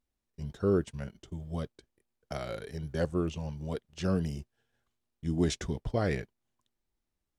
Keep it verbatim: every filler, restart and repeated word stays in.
encouragement to what uh, endeavors on what journey you wish to apply it.